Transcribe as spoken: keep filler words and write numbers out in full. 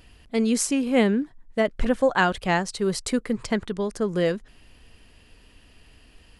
And you see him, that pitiful outcast who is too contemptible to live,